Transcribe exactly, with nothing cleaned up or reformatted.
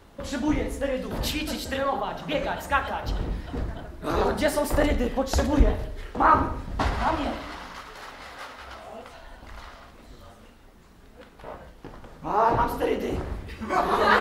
Potrzebuję sterydów, ćwiczyć, trenować, biegać, skakać. O, gdzie są sterydy? Potrzebuję. Mam! Mam je! A, mam sterydy!